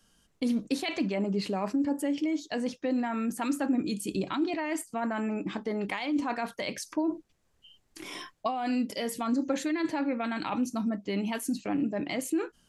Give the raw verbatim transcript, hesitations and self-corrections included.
Ich, ich hätte gerne geschlafen tatsächlich. Also ich bin am Samstag mit dem I C E angereist, war dann, hatte einen geilen Tag auf der Expo und es war ein super schöner Tag. Wir waren dann abends noch mit den Herzensfreunden beim Essen